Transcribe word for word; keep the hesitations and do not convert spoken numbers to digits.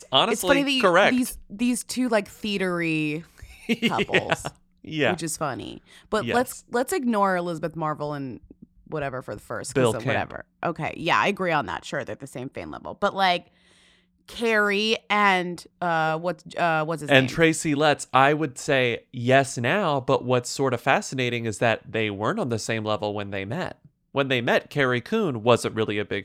honestly it's funny that you, correct. These these two like theatery couples, yeah. yeah, which is funny. But yes. let's let's ignore Elizabeth Marvel and whatever for the first. Bill Camp. Whatever. Okay, yeah, I agree on that. Sure, they're the same fan level, but like Carrie and uh, what's uh, what's his and name? And Tracy Letts, I would say yes now. But what's sort of fascinating is that they weren't on the same level when they met. When they met, Carrie Coon wasn't really a big